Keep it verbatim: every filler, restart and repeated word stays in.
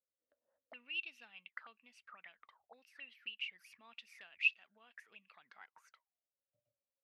The redesigned Cognos product also features smarter search that works in context.